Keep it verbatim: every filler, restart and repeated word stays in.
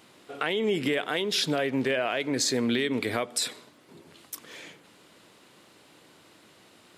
einige einschneidende Ereignisse im Leben gehabt.